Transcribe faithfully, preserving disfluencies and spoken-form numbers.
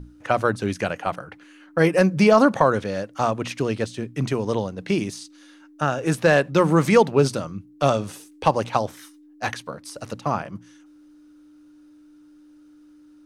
covered, so he's got it covered, right? And the other part of it, uh, which Julia gets to, into a little in the piece, uh, is that the revealed wisdom of public health experts at the time